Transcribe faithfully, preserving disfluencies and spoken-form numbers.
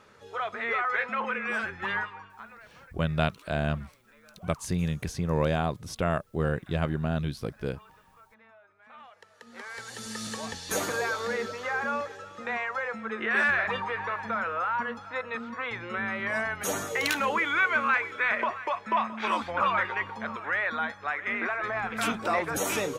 What up, hey, you already know what it is, Jeremy. When that um that scene in Casino Royale at the start where you have your man who's like the yeah, this bitch gonna start a lot of shit in the streets, man, you heard me? And you know we living like that. Fuck, fuck, fuck. Put up on them niggas at the red light, like, hey. Let them have it. two thousand ten,